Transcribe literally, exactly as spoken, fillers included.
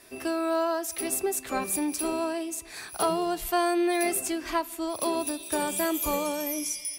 Carols, Christmas crafts and toys. Oh, what fun there is to have for all the girls and boys.